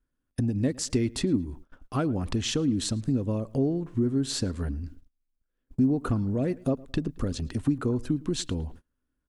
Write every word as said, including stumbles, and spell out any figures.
And the next day, too, I want to show you something of our old River Severn. We will come right up to the present if we go through Bristol.